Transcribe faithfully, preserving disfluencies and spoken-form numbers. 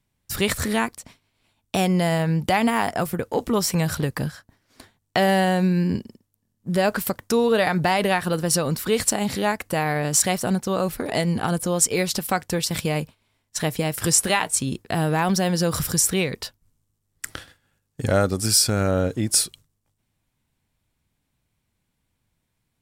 wricht geraakt. En um, daarna over de oplossingen gelukkig. Um, welke factoren eraan bijdragen dat wij zo ontwricht zijn geraakt, daar uh, schrijft Anatol over. En Anatol, als eerste factor zeg jij, schrijf jij frustratie. Uh, waarom zijn we zo gefrustreerd? Ja, dat is uh, iets...